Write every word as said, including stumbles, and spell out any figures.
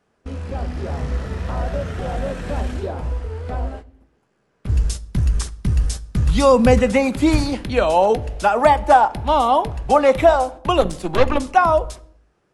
Yo Medadati, yo nak rap tak? Mau? Boleh ke? Belum, semua belum tahu.